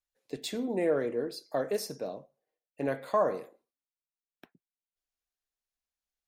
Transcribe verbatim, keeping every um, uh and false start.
The two narrators are Isabel and Akarian.